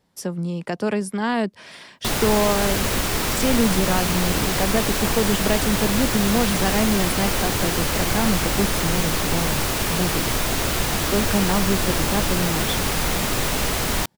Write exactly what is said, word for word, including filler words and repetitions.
в ней, которые знают, что все люди разные. И когда ты приходишь брать интервью, ты не можешь заранее знать, как пойдет программа, какой сценарий у тебя будет. Только на выходе, да, понимаешь?